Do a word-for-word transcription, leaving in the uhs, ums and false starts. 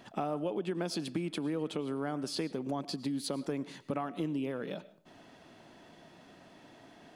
Uh, what would your message be to realtors around the state that want to do something but aren't in the area?